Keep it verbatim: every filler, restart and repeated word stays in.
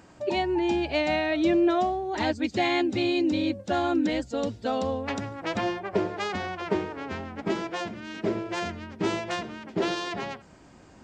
in the air, you know, as we stand beneath the mistletoe.